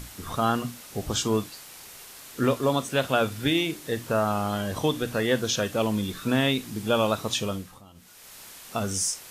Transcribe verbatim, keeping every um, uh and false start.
מבחן הוא פשוט לא, לא מצליח להביא את האיכות ואת הידע שהייתה לו מלפני בגלל הלחץ של המבחן. אז